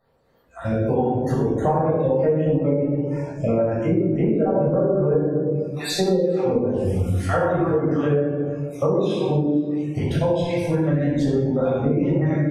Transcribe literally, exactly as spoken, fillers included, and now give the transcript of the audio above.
to, to try to occasion when uh, these are very good, still very, very good, those who it talks women into uh,